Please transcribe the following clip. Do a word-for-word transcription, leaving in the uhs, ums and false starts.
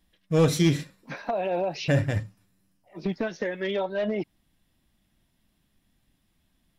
Moi aussi. Oh la vache. Oh, putain, c'est la meilleure de l'année.